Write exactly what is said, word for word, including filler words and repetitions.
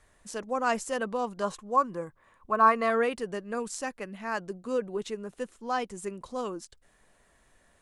At what I said above dost wonder, when I narrated that no second had the good which in the fifth light is enclosed.